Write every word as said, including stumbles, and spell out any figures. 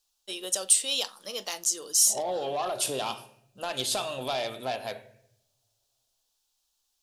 一个叫缺氧那个单机游戏。哦，我玩了缺氧。那你上外外太